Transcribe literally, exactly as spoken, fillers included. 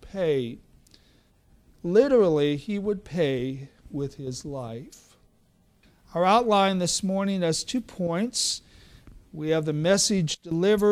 pay. Literally, he would pay with his life. Our outline this morning has two points. We have the message delivered